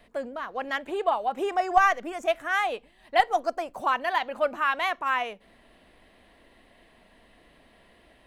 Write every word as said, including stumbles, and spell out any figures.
ตึงป่ะวันนั้นพี่บอกว่าพี่ไม่ว่าแต่พี่จะเช็คให้และปกติขวัญนั่นแหละเป็นคนพาแม่ไป